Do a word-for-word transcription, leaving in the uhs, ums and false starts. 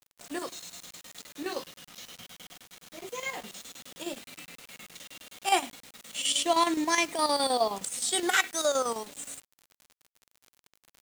Look. Look. Where's him? Eh. Eh. Shawn Michaels. Shawn Michaels.